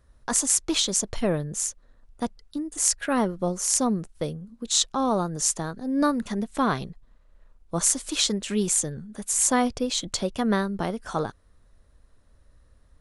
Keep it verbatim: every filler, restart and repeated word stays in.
a suspicious appearance, that indescribable something which all understand and none can define, was sufficient reason that society should take a man by the collar.